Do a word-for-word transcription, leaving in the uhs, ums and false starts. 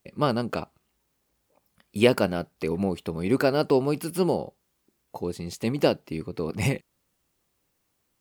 まあなんか嫌かなって思う人もいるかなと思いつつも更新してみたっていうことをね